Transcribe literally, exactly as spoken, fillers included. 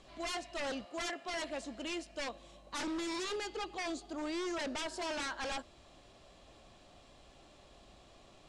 puesto el cuerpo de Jesucristo al milímetro construido en base a la, a la